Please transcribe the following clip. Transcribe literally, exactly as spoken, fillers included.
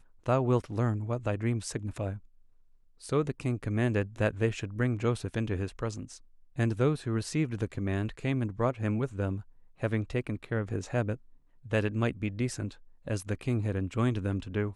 thou wilt learn what thy dreams signify." So the king commanded that they should bring Joseph into his presence. And those who received the command came and brought him with them, having taken care of his habit, that it might be decent, as the king had enjoined them to do.